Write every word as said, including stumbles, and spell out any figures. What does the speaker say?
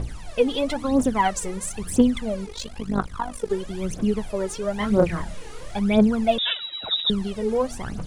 In the intervals of absence, it seemed to him she could not possibly be as beautiful as he remembered her, and then when they seemed even more so.